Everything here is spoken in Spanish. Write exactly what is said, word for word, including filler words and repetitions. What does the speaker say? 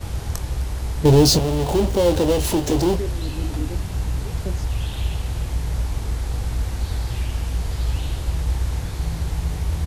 Pero eso no es mi culpa, capaz fuiste tú.